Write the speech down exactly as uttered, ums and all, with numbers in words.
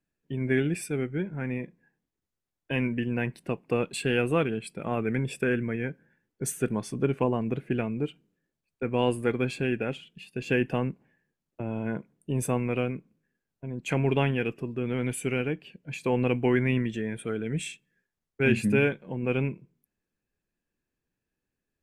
İndiriliş sebebi hani en bilinen kitapta şey yazar ya işte Adem'in işte elmayı ısırmasıdır falandır filandır. İşte bazıları da şey der işte şeytan e, insanların hani çamurdan yaratıldığını öne sürerek işte onlara boyun eğmeyeceğini söylemiş. Hı Ve hı. işte onların